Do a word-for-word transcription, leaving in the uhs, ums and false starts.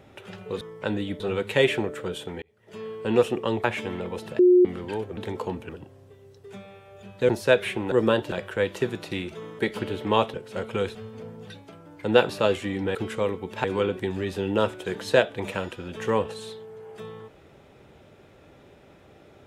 was, and the use of a vocational choice for me, and not an unpassion that was to aim reward and compliment. Their conception that romantic creativity, ubiquitous martyrs are close, and that besides you may controllable power well have been reason enough to accept and counter the dross.